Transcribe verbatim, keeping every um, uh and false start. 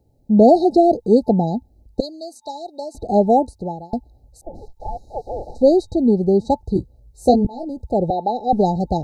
બે હજાર એકમાં તેમને સ્ટારડસ્ટ એવોર્ડ્સ દ્વારા શ્રેષ્ઠ નિર્દેશકથી સન્માનિત કરવામાં આવ્યા હતા.